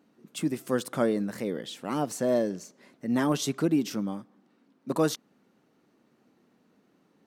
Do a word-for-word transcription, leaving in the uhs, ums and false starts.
to the first kari in the Cherish. Rav says that now she could eat Truma because